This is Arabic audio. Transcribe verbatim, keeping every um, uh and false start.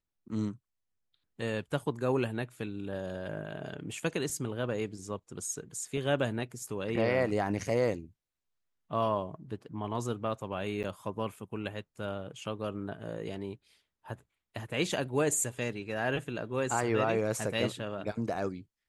امم. آه، بتاخد جولة هناك في ال آه، مش فاكر اسم الغابة ايه بالظبط، بس بس في غابة هناك خيال استوائية. يعني خيال. اه بت... مناظر بقى طبيعية، خضار في كل حتة، شجر ن- آه، يعني هت... هتعيش أجواء السفاري كده، عارف الأجواء ايوه السفاري ايوه، لسه جام- هتعيشها بقى. جامده قوي.